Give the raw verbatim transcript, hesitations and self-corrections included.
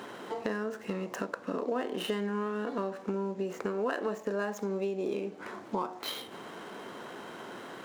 What else can we talk about? What genre of movies? No, what was the last movie that you watched?